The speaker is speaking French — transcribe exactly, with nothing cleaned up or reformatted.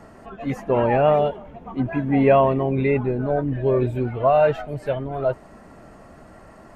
Historien, il publia en anglais de nombreux ouvrages concernant la